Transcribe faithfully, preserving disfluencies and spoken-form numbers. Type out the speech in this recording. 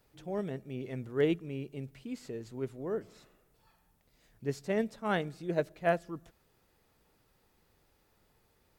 torment me and break me in pieces with words. This ten times you have cast reproach